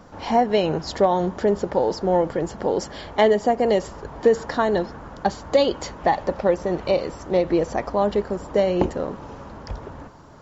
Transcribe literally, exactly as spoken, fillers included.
having strong principles, moral principles. And the second is this kind of a state that the person is, maybe a psychological state or